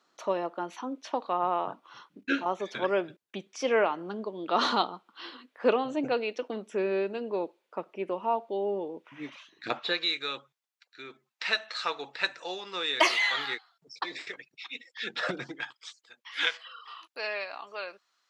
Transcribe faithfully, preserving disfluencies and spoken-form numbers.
더 약간 상처가 나서 저를 믿지를 않는 건가 그런 생각이 조금 드는 것 같기도 하고. 갑자기 그, 그 펫하고 펫 오너의 그 관계가 나는 것 같습니다. 네, 안 그래.